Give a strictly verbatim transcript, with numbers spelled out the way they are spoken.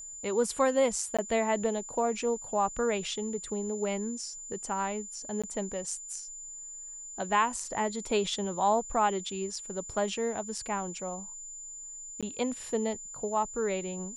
It was for this that there had been a cordial cooperation between the winds, the tides, and the tempests, a vast agitation of all prodigies for the pleasure of a scoundrel, the infinite cooperating